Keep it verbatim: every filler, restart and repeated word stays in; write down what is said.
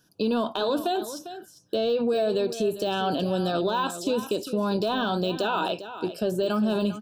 You know, elephants, they wear their teeth down, and when their last tooth gets worn down, they die because they don't have any